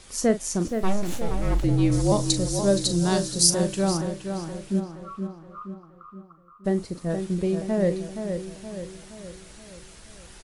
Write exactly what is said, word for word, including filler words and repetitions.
said something. They knew what her throat and mouth was so dry, and prevented her from being heard.